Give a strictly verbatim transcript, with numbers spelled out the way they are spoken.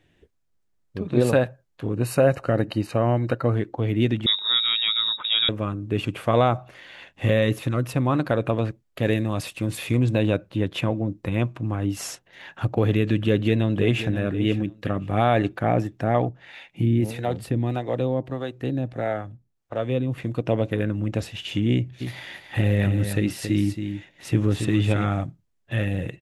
Tudo Tranquilo? certo, tudo certo, cara. Aqui só muita corre- correria do dia levando. Deixa eu te falar. É, esse final de semana, cara, eu tava querendo assistir uns filmes, né? Já, já tinha algum tempo, mas a correria do dia a dia não Dia a dia deixa, né? não Ali é deixa. muito trabalho, casa e tal. E esse final de Uhum. semana agora eu aproveitei, né, pra, pra ver ali um filme que eu tava querendo muito assistir. É, eu não É, eu sei não sei se, se, se se você você já.